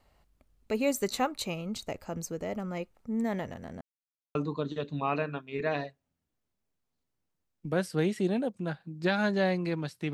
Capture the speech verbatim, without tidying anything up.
But here's the chump change that comes with it. I'm like, no, no, no, no, no. फालतू खर्चा तुम्हारा ना मेरा है। बस वही सीन है ना अपना, जहाँ जाएंगे मस्ती